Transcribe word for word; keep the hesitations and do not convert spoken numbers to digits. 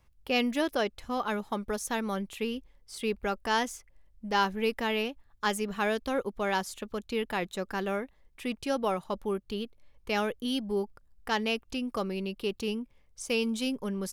কেন্দ্ৰীয় তথ্য আৰু সম্প্ৰচাৰ মন্ত্ৰী শ্ৰী প্ৰকাশ ডাভড়েকাৰে আজি ভাৰতৰ উপ ৰাষ্ট্ৰপতিৰ কাৰ্যকালৰ তৃতীয় বৰ্ষপূৰ্তিত তেওঁৰ ই বুক কানেক্টিং, কমিউনিকেটিং, চেনঞ্জিং উন্মোচন